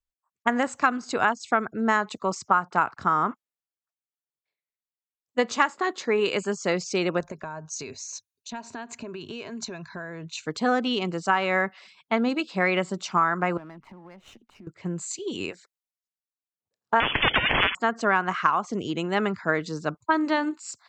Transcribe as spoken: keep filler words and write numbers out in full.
And this comes to us from magical spot dot com. The chestnut tree is associated with the god Zeus. Chestnuts can be eaten to encourage fertility and desire, and may be carried as a charm by women who wish to conceive. Uh, chestnuts around the house and eating them encourages abundance,